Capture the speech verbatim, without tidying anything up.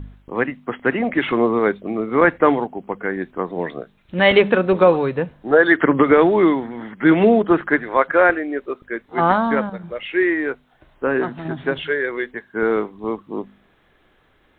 варить по старинке, что называется, набивать там руку, пока есть возможность. На электродуговой, да? На электродуговую, в дыму, так сказать, в окалине, так сказать, в этих пятнах на шее, да, ага. вся шея в этих, в, в,